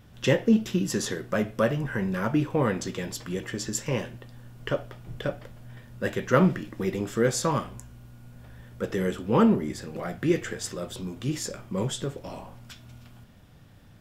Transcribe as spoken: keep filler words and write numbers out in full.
gently teases her by butting her knobby horns against Beatrice's hand, tup, tup, like a drumbeat waiting for a song. But there is one reason why Beatrice loves Mugisa most of all.